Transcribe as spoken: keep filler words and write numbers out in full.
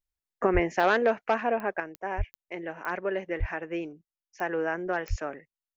Comenzaban los pájaros a cantar en los árboles del jardín, saludando al sol.